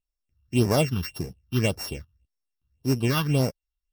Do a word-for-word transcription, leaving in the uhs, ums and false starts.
и важностью, и вообще. И главное,